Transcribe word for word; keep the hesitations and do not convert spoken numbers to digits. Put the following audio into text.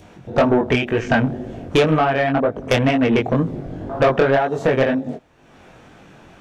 പുത്തമ്പൂട്ടി Krishnan, M Narayana Bhat, N A Nellikunnu, doctor Rajasekharan,